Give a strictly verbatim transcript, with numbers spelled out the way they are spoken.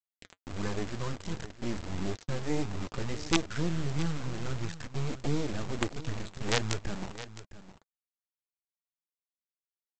Vous l'avez vu dans le titre, et vous le savez, vous le connaissez, je viens de l'industrie et la robotique industrielle notamment.